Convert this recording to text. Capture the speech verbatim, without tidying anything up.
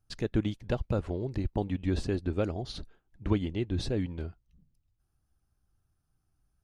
Catholique d'Arpavon dépend du diocèse de Valence, doyenné de Sahune.